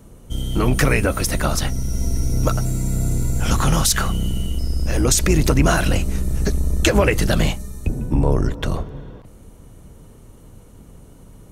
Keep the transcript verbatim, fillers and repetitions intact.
Non credo a queste cose. Ma lo conosco. È lo spirito di Marley. Che volete da me? Molto.